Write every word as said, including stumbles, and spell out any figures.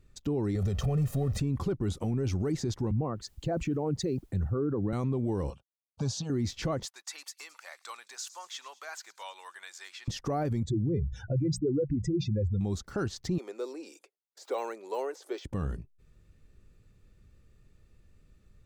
Story of the twenty fourteen Clippers owner's racist remarks captured on tape and heard around the world. The series charts the tape's impact on a dysfunctional basketball organization striving to win against their reputation as the most cursed team in the league. Starring Lawrence Fishburne.